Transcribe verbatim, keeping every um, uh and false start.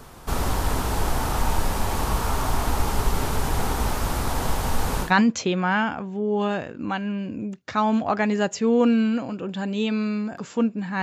Randthema, wo man kaum Organisationen und Unternehmen gefunden hat,